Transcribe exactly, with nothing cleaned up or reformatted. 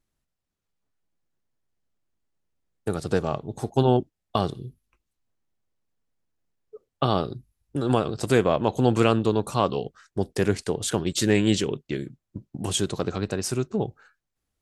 なんか例えば、ここの、あ、あ、まあ、例えば、まあ、このブランドのカードを持ってる人、しかもいちねん以上っていう募集とかでかけたりすると、